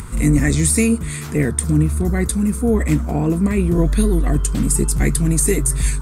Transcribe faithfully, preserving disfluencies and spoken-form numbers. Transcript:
And as you see, they are twenty-four by twenty-four, and all of my Euro pillows are twenty-six by twenty-six.